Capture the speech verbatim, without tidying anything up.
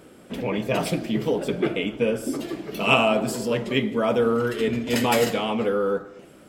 twenty thousand people said we hate this. Uh, this is like Big Brother in, in my odometer.